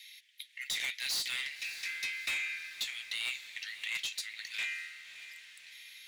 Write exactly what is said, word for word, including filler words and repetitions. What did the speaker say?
Once you got this done to a D, you drop to H and something like that.